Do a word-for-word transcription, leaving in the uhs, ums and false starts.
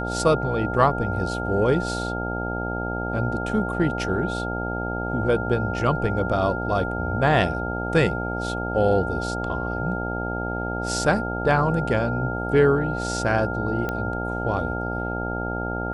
suddenly dropping his voice, and the two creatures, who had been jumping about like mad things all this time, sat down again very sadly and quietly.